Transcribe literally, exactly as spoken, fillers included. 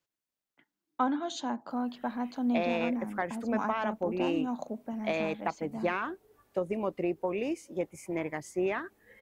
آنها شکاک و حتی نگرانند. Ευχαριστούμε πάρα πολύ ε, τα παιδιά, το Δήμο Τρίπολης για τη συνεργασία.